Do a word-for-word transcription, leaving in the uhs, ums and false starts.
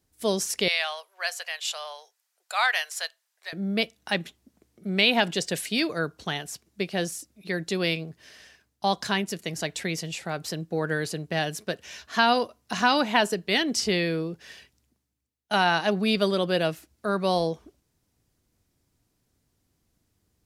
full-scale residential gardens that, that may, I may have just a few herb plants because you're doing all kinds of things like trees and shrubs and borders and beds. But how how has it been to uh, weave a little bit of herbal